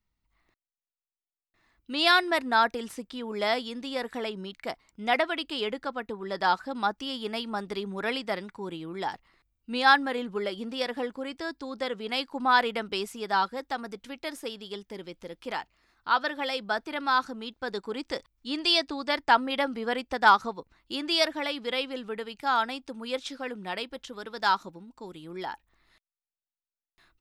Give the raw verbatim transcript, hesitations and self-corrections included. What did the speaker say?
Myanmar நாட்டில் சிக்கியுள்ள இந்தியர்களை மீட்க நடவடிக்கை எடுக்கப்பட்டு உள்ளதாக மத்திய இணை மந்திரி முரளிதரன் கூறியுள்ளார். மியான்மரில் உள்ள இந்தியர்கள் குறித்து தூதர் வினய்குமாரிடம் பேசியதாக தமது ட்விட்டர் செய்தியில் தெரிவித்திருக்கிறார். அவர்களை பத்திரமாக மீட்பது குறித்து இந்திய தூதர் தம்மிடம் விவரித்ததாகவும், இந்தியர்களை விரைவில் விடுவிக்க அனைத்து முயற்சிகளும் நடைபெற்று வருவதாகவும் கூறியுள்ளார்.